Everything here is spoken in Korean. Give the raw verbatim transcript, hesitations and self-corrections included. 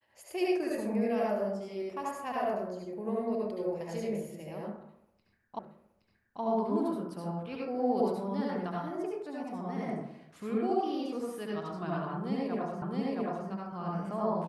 스테이크 종류라든지 파스타라든지 그런 것도 관심 있으세요? 어, 너무 좋죠. 그리고 저는 일단 한식 중에서는 불고기 소스가 정말 만능이라고, 만능이라고 생각해서